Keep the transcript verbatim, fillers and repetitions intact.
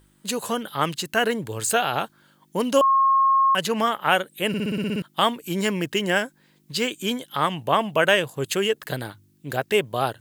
ᱡᱚᱠᱷᱚᱱ ᱟᱢ ᱪᱮᱛᱟᱱ ᱨᱮᱧ ᱵᱷᱚᱨᱥᱟᱜᱼᱟ ᱩᱱᱫᱚ ᱟᱸᱡᱚᱢᱟ ᱟᱨ ᱮᱱ ᱟᱢ ᱤᱧᱮᱢ ᱢᱤᱛᱟᱹᱧᱟ ᱡᱮ ᱤᱧ ᱟᱢ ᱵᱟᱢ ᱵᱟᱰᱟᱭ ᱦᱚᱪᱚᱭᱮᱫ ᱠᱟᱱᱟ᱾ (ᱜᱟᱛᱮ ᱵᱟᱨ)